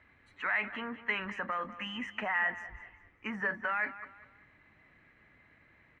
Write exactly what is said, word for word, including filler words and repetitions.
striking things about these cats is the dark